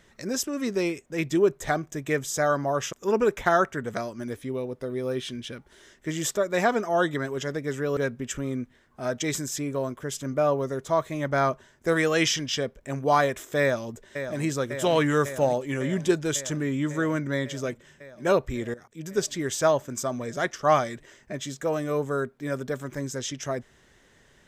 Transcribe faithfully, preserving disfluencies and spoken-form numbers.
In this movie, they, they do attempt to give Sarah Marshall a little bit of character development, if you will, with their relationship. Because you start, they have an argument, which I think is really good, between uh, Jason Segel and Kristen Bell, where they're talking about their relationship and why it failed. failed and he's like, it's failed, all your failed, fault. You know, failed, you did this failed, to me. You've failed, ruined me. And failed, she's like, no, Peter, you did this to yourself in some ways. I tried. And she's going over, you know, the different things that she tried.